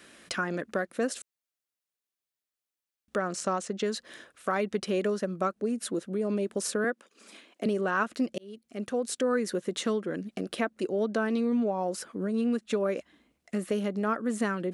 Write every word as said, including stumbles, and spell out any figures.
time at breakfast, brown sausages, fried potatoes, and buckwheats with real maple syrup, and he laughed and ate and told stories with the children and kept the old dining room walls ringing with joy as they had not resounded